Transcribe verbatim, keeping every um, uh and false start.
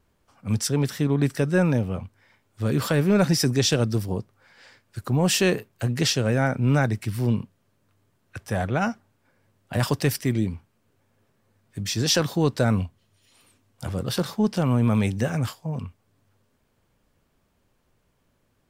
המצרים התחילו להתקדם לעברם, והיו חייבים להכניס את גשר הדוברות, וכמו שהגשר היה נע לכיוון התעלה, היה חוטף טילים. ובשביל זה שלחו אותנו. אבל לא שלחו אותנו עם המידע הנכון.